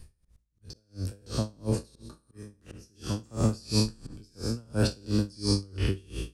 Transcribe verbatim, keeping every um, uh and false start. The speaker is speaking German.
Mit einem Weltraumaufzug wäre plötzlich Raumfahrmission von bisher unerreichter Dimension möglich.